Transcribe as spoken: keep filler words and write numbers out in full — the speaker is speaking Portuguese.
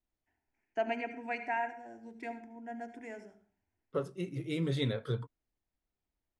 também aproveitar do tempo na natureza. Pronto, e, e imagina, por exemplo,